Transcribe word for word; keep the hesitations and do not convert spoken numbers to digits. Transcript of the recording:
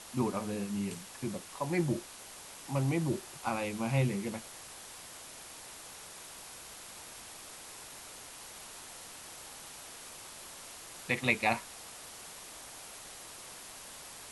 ดูดอะดรีนาลีนคือแบบเขาไม่บุกมันไม่บุกอะไรมาให้เลยใช่ไหมเล็กๆอะ